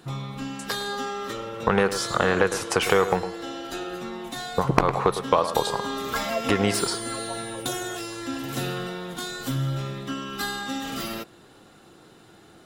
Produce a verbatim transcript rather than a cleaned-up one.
Und jetzt eine letzte Zerstörung. Noch ein paar kurze Bars raushauen. Genieß es.